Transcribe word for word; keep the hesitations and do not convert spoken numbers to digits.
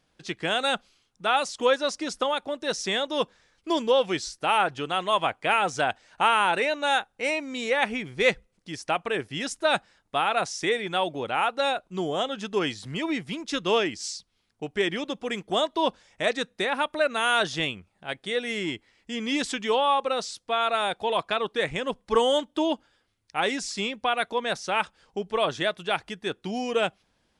das coisas que estão acontecendo no novo estádio, na nova casa, a Arena M R V, que está prevista para ser inaugurada no ano de dois mil e vinte e dois. O período, por enquanto, é de terraplenagem, aquele início de obras para colocar o terreno pronto, aí sim para começar o projeto de arquitetura,